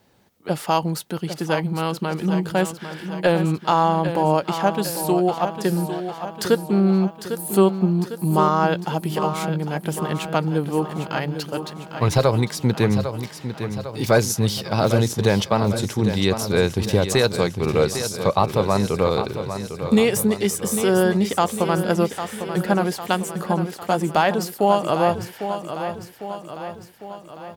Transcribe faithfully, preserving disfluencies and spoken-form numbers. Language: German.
Erfahrungsberichte, sage ich mal, aus meinem Innenkreis. Ähm, aber ich hatte es so ab dem dritten, vierten Mal habe ich auch schon gemerkt, dass eine entspannende Wirkung eintritt. Und es hat auch nichts mit dem, ich weiß es nicht, hat auch nichts mit der Entspannung zu tun, die jetzt äh, durch T H C erzeugt wird, oder ist es artverwandt oder? Nee, es ist, es ist äh, nicht artverwandt. Also in Cannabispflanzen kommt quasi beides vor, aber